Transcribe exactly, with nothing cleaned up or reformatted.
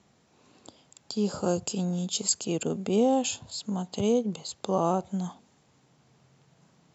тихоокеанский рубеж смотреть бесплатно